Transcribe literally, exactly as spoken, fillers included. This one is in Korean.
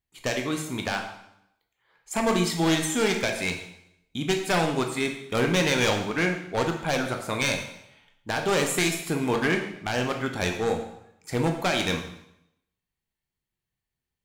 기다리고 있습니다. 삼월 이십오일 수요일까지 이백 자 원고집 열매 내외 원고를 워드 파일로 작성해 나도 에세이스트 응모를 말머리로 달고 제목과 이름,